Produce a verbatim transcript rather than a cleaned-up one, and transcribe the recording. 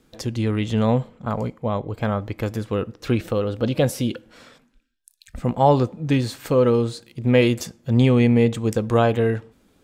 to the original. Uh, we, well, we cannot because these were three photos, but you can see from all of these photos, it made a new image with a brighter